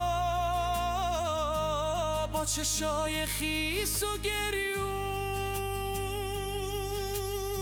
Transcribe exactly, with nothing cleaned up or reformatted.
با چشای خیس و گریون